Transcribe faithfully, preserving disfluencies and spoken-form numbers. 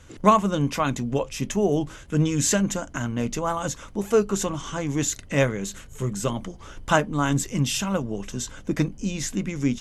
Rather than trying to watch it all, the new centre and NATO allies will focus on high-risk areas, for example, pipelines in shallow waters that can easily be reached